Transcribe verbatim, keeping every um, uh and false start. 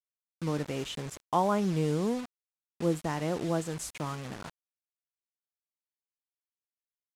motivations. All I knew was that it wasn't strong enough.